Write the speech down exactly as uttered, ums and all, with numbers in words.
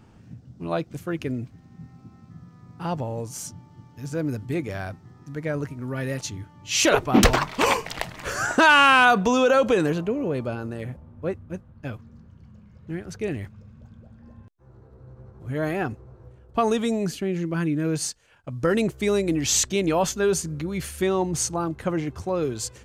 Like the freaking eyeballs. Is them the big eye. The big eye looking right at you. Shut up, eyeball. Ha! Blew it open. There's a doorway behind there. Wait, what? Oh. Alright, let's get in here. Well, here I am. Upon leaving stranger behind, you notice a burning feeling in your skin. You also notice the gooey film slime covers your clothes.